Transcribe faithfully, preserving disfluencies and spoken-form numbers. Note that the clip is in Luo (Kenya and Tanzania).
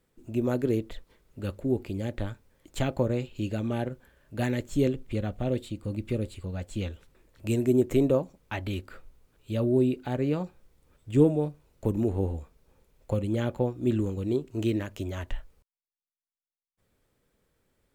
gi Margaret Gakuo Kenyatta chakore higa mar gana achiel piero apar ochiko gi piero ochiko gachiel. Gin gi nyithindo adek, yawuoyi ariyo, Jomo kod Muhoho, kod nyako miluongo ni Ngina Kenyatta.